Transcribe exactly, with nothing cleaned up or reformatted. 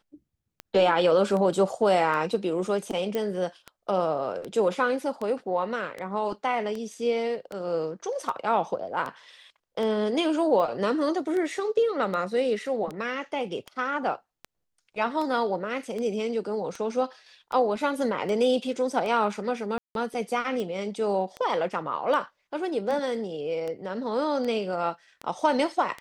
对呀，有的时候就会啊，就比如说前一阵子，呃，就我上一次回国嘛，然后带了一些呃中草药回来，嗯、那个时候我男朋友他不是生病了嘛，所以是我妈带给他的。然后呢，我妈前几天就跟我说说，啊，我上次买的那一批中草药什么什么什么，在家里面就坏了，长毛了。她说你问问你男朋友那个啊坏没坏？